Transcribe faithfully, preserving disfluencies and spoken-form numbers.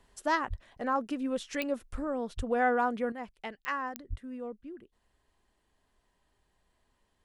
that, and I'll give you a string of pearls to wear around your neck and add to your beauty.